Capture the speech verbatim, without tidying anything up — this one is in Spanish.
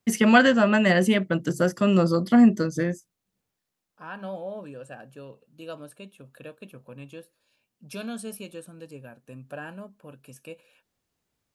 Es que, amor, de todas maneras, si de pronto estás con nosotros, entonces, Ah, no, obvio, o sea, yo, digamos que yo creo que yo con ellos, yo no sé si ellos son de llegar temprano, porque es que